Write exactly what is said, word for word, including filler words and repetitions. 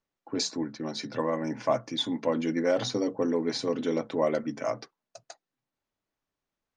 Quest'ultima si trovava infatti su un poggio diverso da quello ove sorge l'attuale abitato.